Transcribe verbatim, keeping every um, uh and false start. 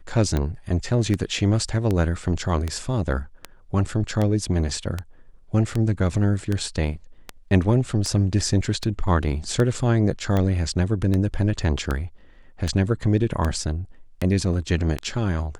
cousin and tells you that she must have a letter from Charlie's father, one from Charlie's minister, one from the governor of your state, and one from some disinterested party certifying that Charlie has never been in the penitentiary, has never committed arson, and is a legitimate child,